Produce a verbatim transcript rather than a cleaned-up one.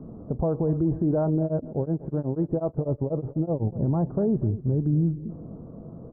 to parkway b c dot net or Instagram. Reach out to us. Let us know. Am I crazy? Maybe you